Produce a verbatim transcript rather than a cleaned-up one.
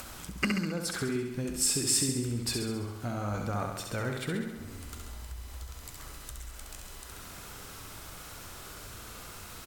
let's create a cd into uh, that directory.